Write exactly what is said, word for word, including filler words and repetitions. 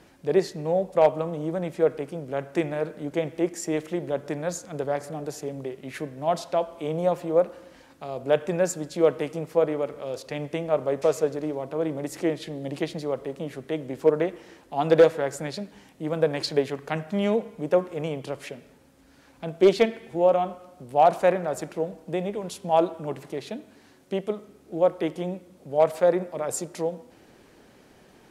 There is no problem. Even if you are taking blood thinner, you can take safely blood thinners and the vaccine on the same day. You should not stop any of your uh, blood thinners which you are taking for your uh, stenting or bypass surgery, whatever medication, medications you are taking, you should take before day, on the day of vaccination, even the next day. You should continue without any interruption. And patients who are on warfarin azithromycin, they need one small notification. People who are taking warfarin or azithromycin,